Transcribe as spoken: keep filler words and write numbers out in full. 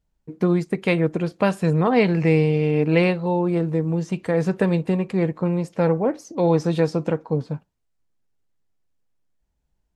Tú viste que hay otros pases, ¿no? El de Lego y el de música. ¿Eso también tiene que ver con Star Wars? ¿O eso ya es otra cosa?